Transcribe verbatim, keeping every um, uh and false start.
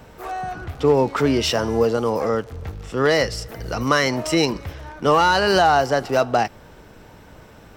to all creation was on our earth for rest. It's a mind thing. Now all the laws that we abide